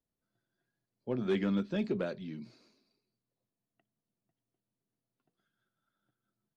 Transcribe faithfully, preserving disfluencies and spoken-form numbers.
What are they going to think about you?